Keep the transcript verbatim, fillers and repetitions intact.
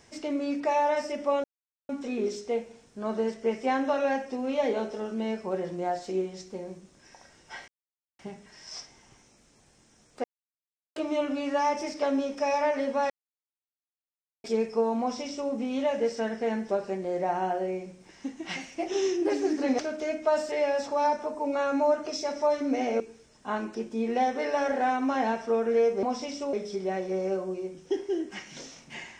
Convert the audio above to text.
Es que mi cara se pone triste, no despreciando a la tuya y otros mejores me asisten. Que me olvidaches que a mi cara le va como si subiera de sargento a general. Neste estrangeiro te paseas guapo con amor que xa foi meu, aunque ti leve la rama e a flor leve como si subiera eu.